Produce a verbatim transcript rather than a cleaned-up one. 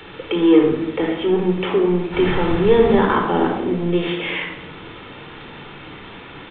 die das Judentum diffamierende, aber nicht